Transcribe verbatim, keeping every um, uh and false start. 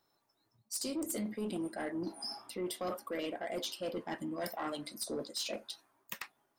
Students in pre-kindergarten through twelfth grade are educated by the North Arlington School District.